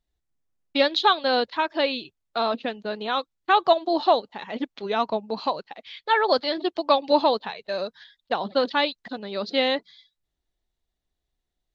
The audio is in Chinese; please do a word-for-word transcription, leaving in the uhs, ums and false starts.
原创的它可以呃选择你要它要公布后台还是不要公布后台。那如果今天是不公布后台的角色，它可能有些